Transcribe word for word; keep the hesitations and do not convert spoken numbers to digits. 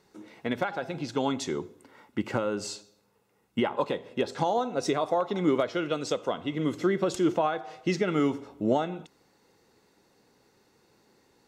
And in fact, I think he's going to, because, yeah, okay, yes, Colin, let's see, how far can he move? I should have done this up front. He can move three plus two to five. He's going to move one,